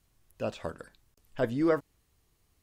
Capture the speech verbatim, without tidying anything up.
That's harder. Have you ever